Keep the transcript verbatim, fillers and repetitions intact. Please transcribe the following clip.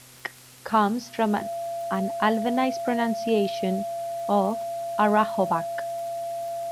comes from an, an Albanese pronunciation of Arahovac.